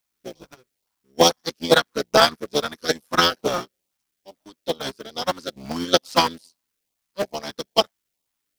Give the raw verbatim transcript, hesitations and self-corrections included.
Wat ik hier heb gedaan voor ze, dan ik ga je vragen om goed te luisteren. En daarom is het moeilijk soms om vanuit de